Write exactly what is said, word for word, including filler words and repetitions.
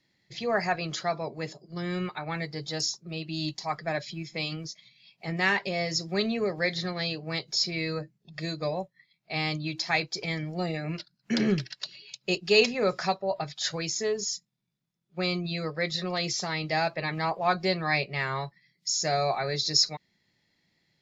If you are having trouble with Loom, I wanted to just maybe talk about a few things. And that is, when you originally went to Google and you typed in Loom, it gave you a couple of choices when you originally signed up. And I'm not logged in right now, so I was just